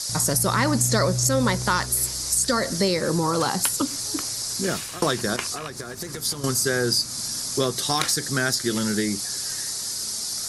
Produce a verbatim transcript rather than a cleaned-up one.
process. So I would start with some of my thoughts, start there more or less. Yeah, I like that. I like that. I think if someone says, well, toxic masculinity,